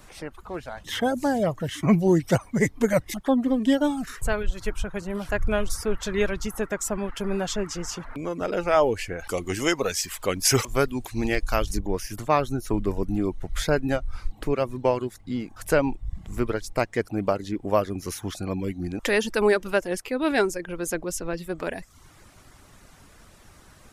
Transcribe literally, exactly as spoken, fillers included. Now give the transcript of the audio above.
Szybko urzać. Trzeba jakoś wójta wybrać, a to drugi raz. Całe życie przechodzimy, tak nas uczyli rodzice, tak samo uczymy nasze dzieci. No należało się kogoś wybrać w końcu. Według mnie każdy głos jest ważny, co udowodniła poprzednia tura wyborów i chcę wybrać tak, jak najbardziej uważam za słuszne dla mojej gminy. Czuję, że to mój obywatelski obowiązek, żeby zagłosować w wyborach.